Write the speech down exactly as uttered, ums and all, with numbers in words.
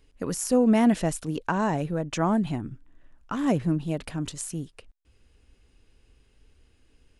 It was so manifestly I who had drawn him, I whom he had come to seek.